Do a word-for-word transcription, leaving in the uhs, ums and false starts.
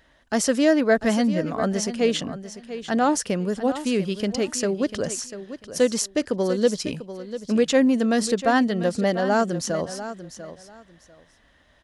I severely reprehend him on this occasion, and ask him with what view he can take so witless, so despicable a liberty, in which only the most abandoned of men allow themselves.